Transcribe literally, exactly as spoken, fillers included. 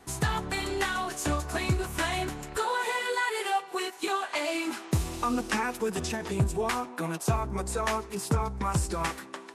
Stop it now, it's your claim to fame. Go ahead and light it up with your aim. On the path where the champions walk, gonna talk my talk and stalk my stalk.